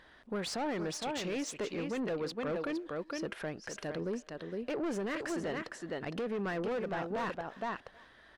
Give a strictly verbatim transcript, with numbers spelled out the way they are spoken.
We're sorry, We're Mister sorry, Chase, Mister that Chase, your window, that was, your window broken, was broken, said Frank, said steadily. Frank steadily. It was an accident. It was an accident. I give you my word, about, my word about that.